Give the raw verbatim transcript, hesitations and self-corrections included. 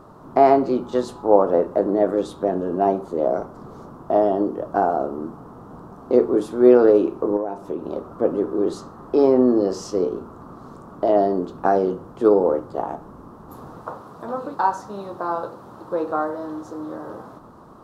and he just bought it and never spent a night there. And um, it was really roughing it, but it was in the sea, and I adored that. I remember asking you about Grey Gardens and your